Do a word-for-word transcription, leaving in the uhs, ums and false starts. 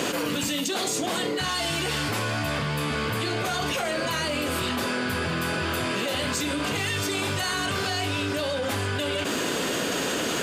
'Cause in just one night, you broke her life, and you can't take that away, no, no, you